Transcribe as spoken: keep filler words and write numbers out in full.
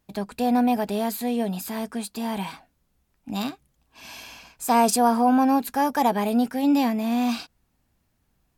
特定の目が出やすいように細工してある。ね。最初は本物を使うからバレにくいんだよね。